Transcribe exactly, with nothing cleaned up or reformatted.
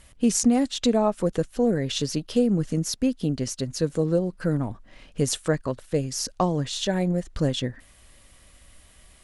He snatched it off with a flourish as he came within speaking distance of the Little Colonel, his freckled face all ashine with pleasure.